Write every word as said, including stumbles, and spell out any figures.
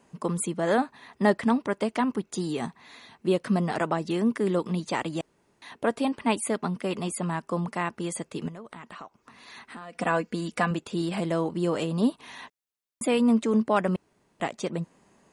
គមស៊ីវិលនៅក្នុងប្រទេសកម្ពុជាវាគ្មិនរបស់យើងគឺលោកនីចរិយាប្រធានផ្នែកស៊ើបអង្កេតនៃសមាគមការពារសិទ្ធិមនុស្សអាតហុកហើយក្រោយពីកម្មវិធី Hello វី អូ เอ នេះផ្សេងនឹងជូនព័ត៌មានប្រជាតិបញ្